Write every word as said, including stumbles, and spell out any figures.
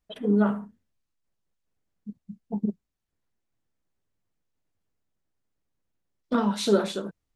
不知道。啊，是的，是的。